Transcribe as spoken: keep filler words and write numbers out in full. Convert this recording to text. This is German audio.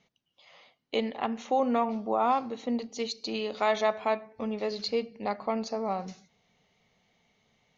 In Amphoe Nong Bua befindet sich die Rajabhat-Universität Nakhon Sawan.